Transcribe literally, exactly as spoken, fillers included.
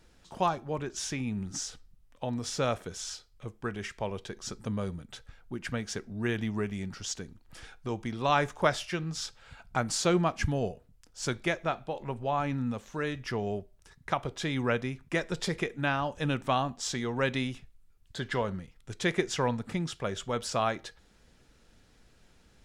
quite what it seems on the surface of British politics at the moment, which makes it really, really interesting. There'll be live questions and so much more. So get that bottle of wine in the fridge or cup of tea ready. Get the ticket now in advance so you're ready to join me. The tickets are on the King's Place website.